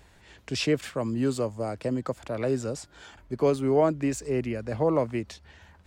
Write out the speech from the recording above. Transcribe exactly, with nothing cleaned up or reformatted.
to shift from use of uh, chemical fertilizers, because we want this area, the whole of it,